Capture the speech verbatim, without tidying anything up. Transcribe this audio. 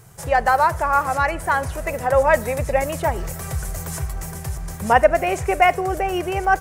किया दावा, कहा हमारी सांस्कृतिक धरोहर जीवित रहनी चाहिए। मध्य प्रदेश के बैतूल में ईवीएम और